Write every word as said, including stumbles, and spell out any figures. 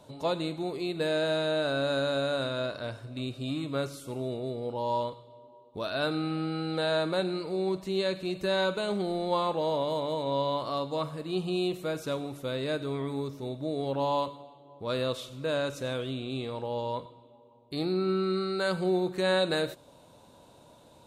ينقلب إلى أهله مسرورا وأما من أوتي كتابه وراء ظهره فسوف يدعو ثبورا ويصلى سعيرا إنه كان